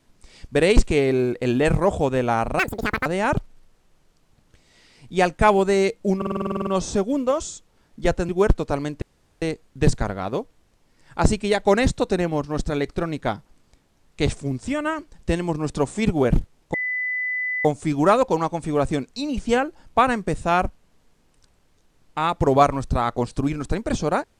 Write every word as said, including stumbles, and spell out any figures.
veréis que el, el L E D rojo de la radio empieza a parpadear y al cabo de unos segundos ya tendrá el hardware totalmente descargado. Así que ya con esto tenemos nuestra electrónica que funciona, tenemos nuestro firmware configurado con una configuración inicial para empezar a probar nuestra, a construir nuestra impresora